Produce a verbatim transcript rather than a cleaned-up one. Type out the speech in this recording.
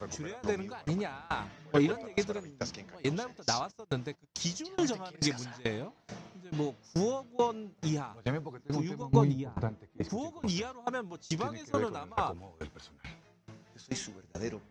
줄여야 되는 거 아니냐 뭐 이런 얘기들은 뭐 옛날부터 나왔었는데 그 기준을 정하는 게 문제예요. 이제 뭐 구억 원 이하, 육억 원 이하, 구억 원 이하로 하면 뭐 지방에서는 아마